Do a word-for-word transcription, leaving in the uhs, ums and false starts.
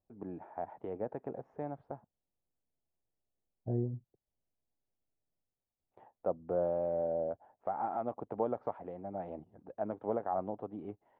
باحتياجاتك الأساسية نفسها. ايوه. طب آه، فانا كنت بقول لك صح، لان انا يعني انا كنت بقول لك على النقطه دي ايه،